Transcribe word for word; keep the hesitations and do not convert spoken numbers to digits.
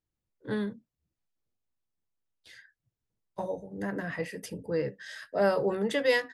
嗯。哦，那那还是挺贵的。呃，我们这边